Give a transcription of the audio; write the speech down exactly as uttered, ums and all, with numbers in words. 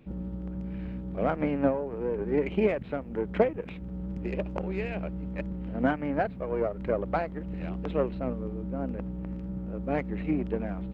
Well, I mean, though, uh, he had something to trade us. Yeah, oh, yeah. And I mean, that's what we ought to tell the bankers. Yeah. This little son of a gun that the bankers, he denounced.